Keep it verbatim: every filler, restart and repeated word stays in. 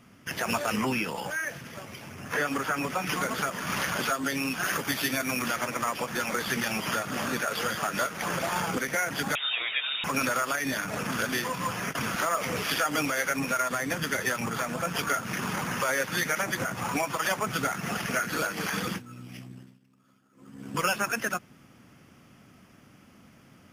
Kecamatan Luyo. Yang bersangkutan juga di samping kebisingan menggunakan knalpot yang racing yang sudah tidak sesuai standar, mereka juga pengendara lainnya. Jadi kalau di samping membahayakan pengendara lainnya juga yang bersangkutan juga bahaya sendiri karena juga motornya pun juga tidak jelas. Berdasarkan catatan